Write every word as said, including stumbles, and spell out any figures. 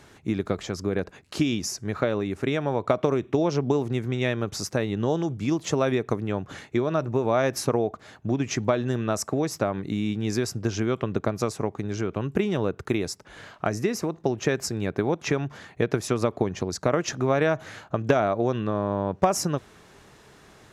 или, как сейчас говорят, кейс Михаила Ефремова, который тоже был в невменяемом состоянии, но он убил человека в нем, и он отбывает срок, будучи больным насквозь там, и неизвестно, доживет он до конца срока и не живет. Он принял этот крест, а здесь вот, получается, нет. И вот чем это все закончилось. Короче говоря, да, он э, пасынок.